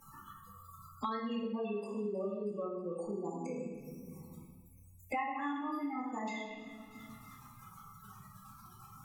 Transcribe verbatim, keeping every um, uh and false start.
آنیل‌های کولاهی را کوبانده. در اعماق نفس